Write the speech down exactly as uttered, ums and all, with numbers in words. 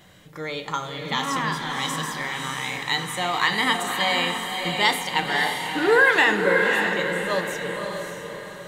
Great Halloween costumes for my sister and I. And so I'm going to have to say the best ever. Who remembers? Okay, this is old school.